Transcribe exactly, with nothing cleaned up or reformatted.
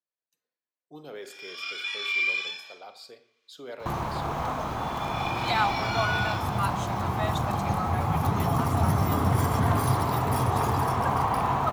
Una vez que esta especie logra instalarse, su erradicación... Yeah, we're going to smash the fish that you